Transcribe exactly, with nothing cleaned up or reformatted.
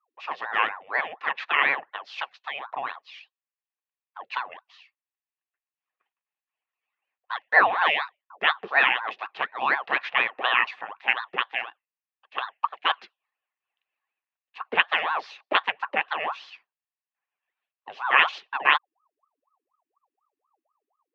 Cincinnati really touched down at sixteen points. No turnovers. But Bill Elliott, that play was the kick-away touchdown pass from Kenny Pickett. Kenny Pickett. To Pickett. Pickett to Pickett. His last